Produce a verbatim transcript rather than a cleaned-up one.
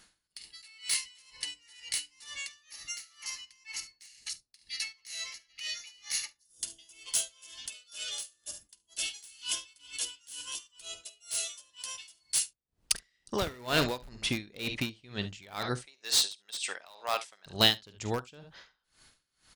Hello everyone and welcome to A P Human Geography. This is Mister Elrod from Atlanta, Georgia.